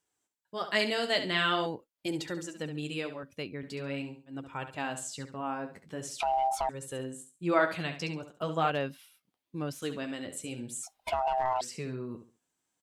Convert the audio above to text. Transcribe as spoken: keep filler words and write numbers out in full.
Well, I know that now, in terms of the media work that you're doing in the podcast, your blog, the streaming services, you are connecting with a lot of mostly women, it seems, who